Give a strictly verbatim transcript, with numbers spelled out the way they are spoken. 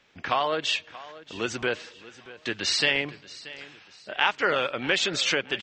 In college, Elizabeth did the same. After a, a missions trip that